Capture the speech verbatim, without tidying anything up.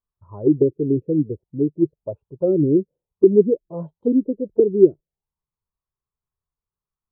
High definition display की स्पष्टता ने तो मुझे आश्चर्यचकित कर दिया।